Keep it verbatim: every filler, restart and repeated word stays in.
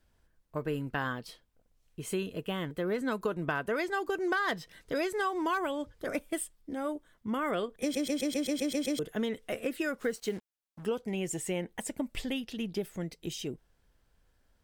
or being bad. You see, again, there is no good and bad. There is no good and bad. There is no moral. There is no moral. I mean, if you're a Christian, gluttony is a sin. That's a completely different issue.